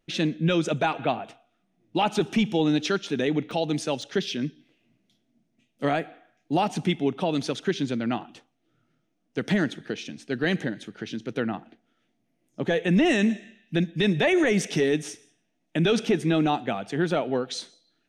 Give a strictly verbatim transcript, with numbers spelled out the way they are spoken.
knows about God. Lots of people in the church today would call themselves Christian, all right? Lots of people would call themselves Christians and they're not. Their parents were Christians, their grandparents were Christians, but they're not. Okay, and then, then, then they raise kids and those kids know not God. So here's how it works.